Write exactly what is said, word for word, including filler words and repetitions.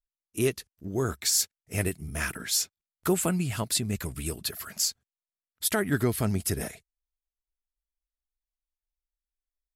It works, and it matters. GoFundMe helps you make a real difference. Start your GoFundMe today.